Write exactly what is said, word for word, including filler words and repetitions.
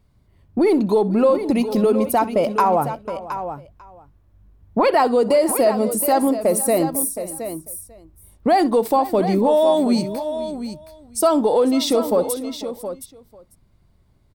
wind go blow three kilometer per hour. Weather go dey seventy-seven percent. Rain go fall for the whole week. Sun go only show for